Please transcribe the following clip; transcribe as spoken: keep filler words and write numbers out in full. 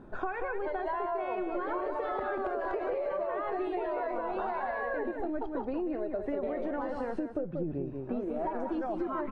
Carter with us today. Welcome. Thank you so much for being here with us. The original Super Beauty. The sexy super